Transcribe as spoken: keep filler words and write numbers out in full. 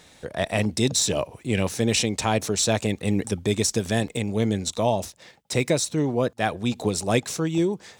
and did so, you know, finishing tied for second in the biggest event in women's golf. Take us through what that week was like for you,